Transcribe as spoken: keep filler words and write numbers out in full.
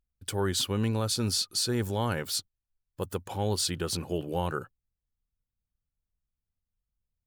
Mandatory swimming lessons save lives, but the policy doesn't hold water.